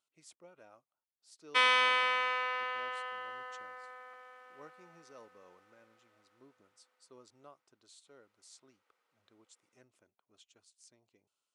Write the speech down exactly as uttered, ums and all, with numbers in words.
He spread out, still with one arm, the bearskin on the chest, working his elbow and managing his movements so as not to disturb the sleep into which the infant was just sinking.